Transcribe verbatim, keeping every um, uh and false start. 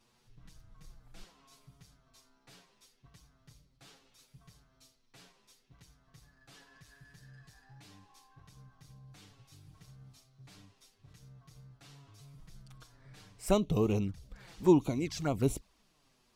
Santorin, wulkaniczna wyspa